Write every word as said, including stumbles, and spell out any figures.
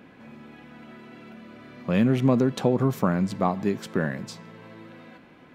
Leander's mother told her friends about the experience.